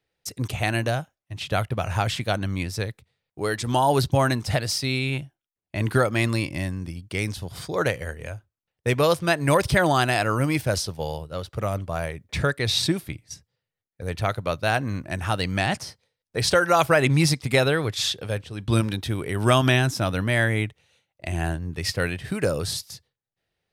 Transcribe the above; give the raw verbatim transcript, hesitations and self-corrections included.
in Canada, and she talked about how she got into music, where Jamal was born in Tennessee and grew up mainly in the Gainesville, Florida area. They both met in North Carolina at a Rumi festival that was put on by Turkish Sufis. And they talk about that and, and how they met. They started off writing music together, which eventually bloomed into a romance. Now they're married, and they started Hoodost.